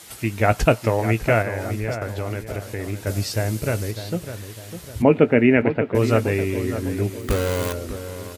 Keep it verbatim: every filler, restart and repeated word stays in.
Figata atomica è la mia stagione preferita di sempre adesso. Molto carina questa cosa dei loop